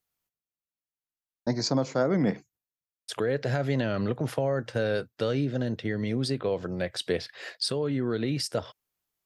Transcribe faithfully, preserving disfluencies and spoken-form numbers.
Thank you so much for having me. It's great to have you now. I'm looking forward to diving into your music over the next bit. So you released the